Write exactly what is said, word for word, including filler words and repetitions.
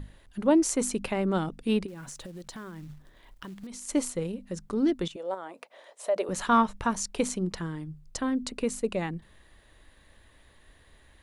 And when Sissy came up, Edie asked her the time, and Miss Sissy, as glib as you like, said it was half past kissing time, time to kiss again.